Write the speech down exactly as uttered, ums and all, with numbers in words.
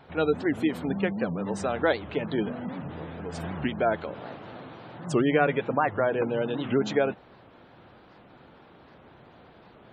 another three feet from the kick drum. It'll sound great. You can't do that. It'll beat back all night. So you got to get the mic right in there, and then you do what you got to do.